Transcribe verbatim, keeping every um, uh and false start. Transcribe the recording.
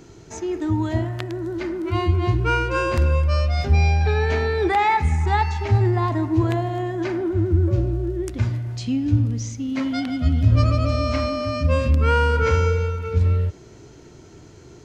See the world, mm, there's such a lot of world to see.